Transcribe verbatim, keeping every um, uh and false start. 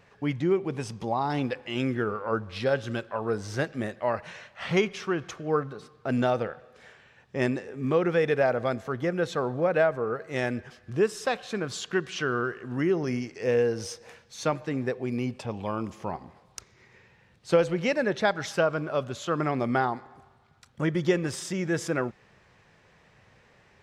We do it with this blind anger or judgment or resentment or hatred toward another, and motivated out of unforgiveness or whatever. And this section of Scripture really is something that we need to learn from. So as we get into chapter seven of the Sermon on the Mount, we begin to see this in a